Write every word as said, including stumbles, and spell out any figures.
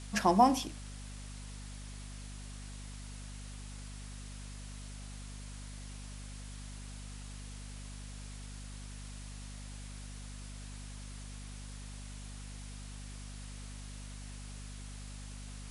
长方体。